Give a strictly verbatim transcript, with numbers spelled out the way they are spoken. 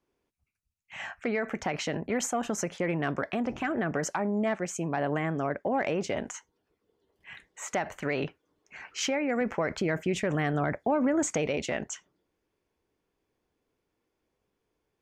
For your protection, your Social Security number and account numbers are never seen by the landlord or agent. Step three. Share your report to your future landlord or real estate agent.